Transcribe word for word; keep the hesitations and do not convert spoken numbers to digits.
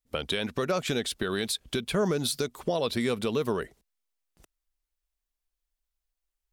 and production experience determines the quality of delivery.